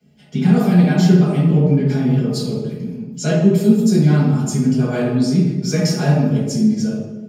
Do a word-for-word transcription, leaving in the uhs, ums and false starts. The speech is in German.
Die kann auf eine ganz schön beeindruckende Karriere zurückblicken. Seit gut fünfzehn Jahren macht sie mittlerweile Musik, sechs Alben bringt sie in dieser